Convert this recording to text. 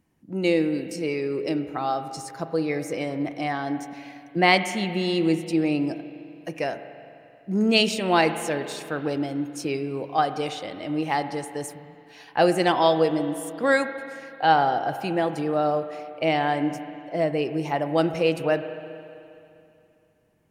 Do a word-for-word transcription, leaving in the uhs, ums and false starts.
new to improv, just a couple years in, and Mad T V was doing like a nationwide search for women to audition, and we had just this, I was in an all-women's group, uh, a female duo, and uh, they, we had a one-page web